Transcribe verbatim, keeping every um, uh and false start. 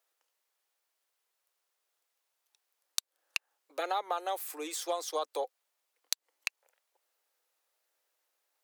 Bana mana floi suan sua to.